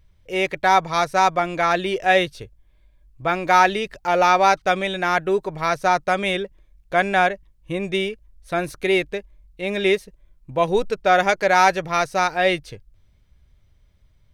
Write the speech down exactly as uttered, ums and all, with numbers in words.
एकटा भाषा बंगाली अछि। बंगालीक अलावा तमिलनाडुक भाषा तमिल, कन्नड़, हिन्दी, संस्कृत, इंग्लिश बहुत तरहक राजभाषा अछि।